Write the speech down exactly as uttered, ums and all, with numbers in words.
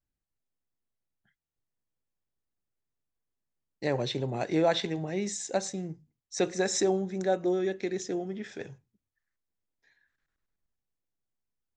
É, eu acho ele mais, eu acho ele mais assim. Se eu quisesse ser um Vingador, eu ia querer ser o Homem de Ferro.